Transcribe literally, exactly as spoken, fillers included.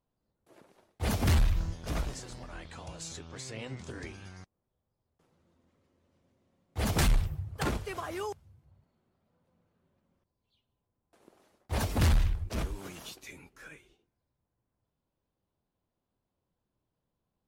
This is what I call a Super Saiyan three.